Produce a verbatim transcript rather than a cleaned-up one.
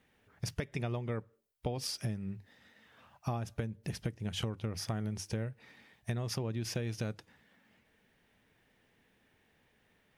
expecting a longer pause and uh, spent expecting a shorter silence there. And also what you say is that